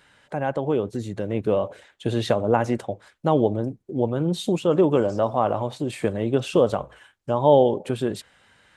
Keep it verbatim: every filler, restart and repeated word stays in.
大家都会有自己的那个就是小的垃圾桶。那我们我们宿舍六个人的话，然后是选了一个社长，然后就是